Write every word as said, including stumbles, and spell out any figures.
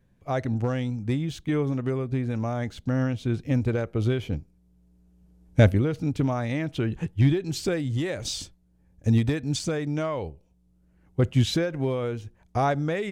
I can bring these skills and abilities and my experiences into that position. Now, if you listen to my answer, you didn't say yes and you didn't say no. What you said was, I may